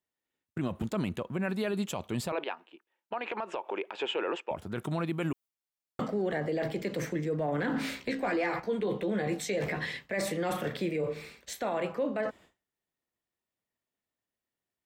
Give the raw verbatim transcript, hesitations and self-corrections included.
Primo appuntamento venerdì alle diciotto in Sala Bianchi. Monica Mazzoccoli, assessore allo sport del Comune di Belluno. Cura dell'architetto Fulvio Bona, il quale ha condotto una ricerca presso il nostro archivio storico